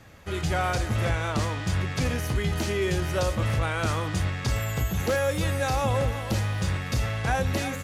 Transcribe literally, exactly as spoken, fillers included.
You got it down, the bittersweet tears of a clown. Well, you know, at least